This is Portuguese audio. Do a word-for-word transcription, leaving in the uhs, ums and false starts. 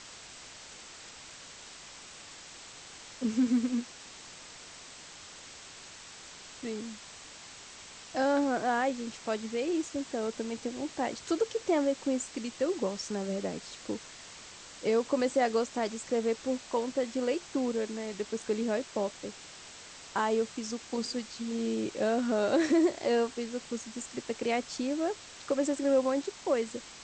Sim. Aham, ai, gente, pode ver isso, então. Eu também tenho vontade. Tudo que tem a ver com escrita eu gosto, na verdade. Tipo, eu comecei a gostar de escrever por conta de leitura, né? Depois que eu li Harry Potter. Aí eu fiz o curso de. Aham. Eu fiz o curso de escrita criativa. Comecei a escrever um monte de coisa.